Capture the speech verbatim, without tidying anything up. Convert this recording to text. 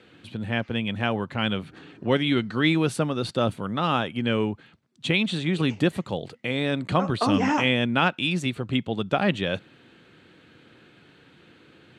has been happening and how we're kind of, whether you agree with some of the stuff or not, you know, change is usually difficult and cumbersome oh, oh, yeah. and not easy for people to digest.